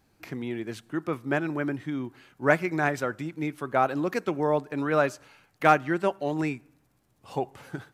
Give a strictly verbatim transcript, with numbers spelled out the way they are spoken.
community, this group of men and women who recognize our deep need for God and look at the world and realize, God, you're the only hope.